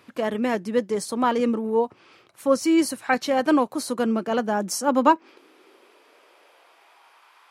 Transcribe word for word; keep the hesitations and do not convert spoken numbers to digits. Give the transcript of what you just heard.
arrimaha dibadda ee Soomaaliya Marwo Fosi Yuusuf Xaaji Aadan oo ku sugan magaalada Addis Ababa